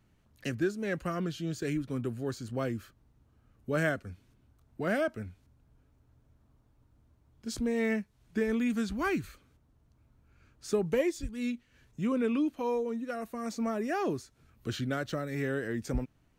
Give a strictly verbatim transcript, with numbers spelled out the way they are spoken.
If this man promised you and said he was going to divorce his wife, what happened? What happened? This man didn't leave his wife. So basically, you in the loophole and you got to find somebody else. But she's not trying to hear it every time. I'm,